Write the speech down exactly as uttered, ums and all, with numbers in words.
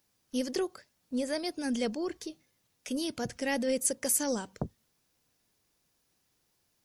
И вдруг, незаметно для Бурки, к ней подкрадывается косолап.